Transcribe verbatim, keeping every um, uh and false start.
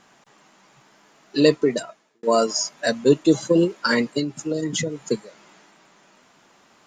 Lepida was a beautiful and influential figure.